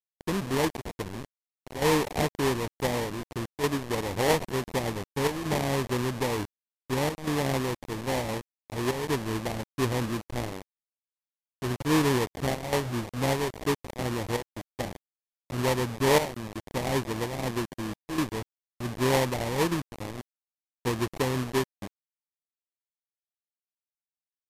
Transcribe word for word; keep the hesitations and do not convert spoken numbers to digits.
Pretty blatant thing, very accurate authority, considers that a horse will travel thirty miles in a day, dragging around its wall a weight of about two hundred pounds, including a cow whose mother sits on the horse's back, and that a dog the size of an average retriever would draw about eighty pounds for the same distance.